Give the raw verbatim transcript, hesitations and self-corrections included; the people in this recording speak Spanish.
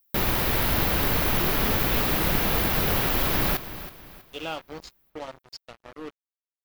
El amo cuando está maduro.